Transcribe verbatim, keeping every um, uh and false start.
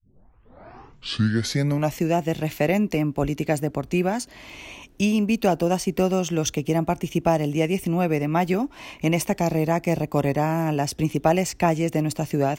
Sigue siendo una ciudad de referente en políticas deportivas y invito a todas y todos los que quieran participar el día diecinueve de mayo en esta carrera que recorrerá las principales calles de nuestra ciudad